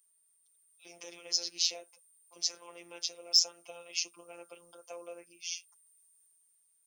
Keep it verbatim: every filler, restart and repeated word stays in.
L'interior és esguixat, conserva una imatge de la santa aixoplugada per un retaule de guix.